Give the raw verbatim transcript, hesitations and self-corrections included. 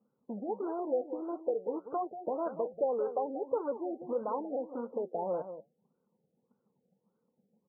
جب میں رسیلے تربوز کا بڑا بچہ لیتا ہوں تو مجھے اطمینان محسوس ہوتا ہے۔